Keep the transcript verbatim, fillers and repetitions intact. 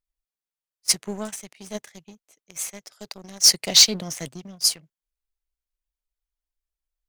Ce pouvoir s'épuisa très vite et Seth retourna se cacher dans sa dimension.